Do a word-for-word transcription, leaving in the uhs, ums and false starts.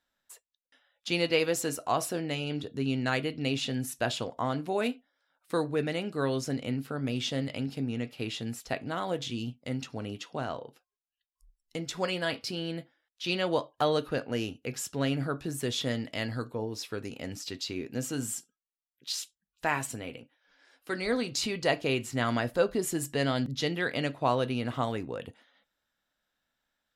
Geena Davis is also named the United Nations Special Envoy for Women and Girls in Information and Communications Technology in twenty twelve. In twenty nineteen, Geena will eloquently explain her position and her goals for the Institute. This is just fascinating. For nearly two decades now, my focus has been on gender inequality in Hollywood.